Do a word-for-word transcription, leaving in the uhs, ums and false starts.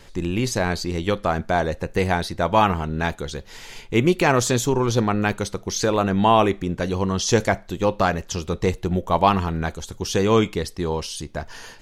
lisää siihen jotain päälle, että tehdään sitä vanhan näköisen. Ei mikään ole sen surullisemman näköistä kuin sellainen maalipinta, johon on sökätty jotain, että se on tehty muka vanhan näköistä, kun se ei oikeasti ole sitä.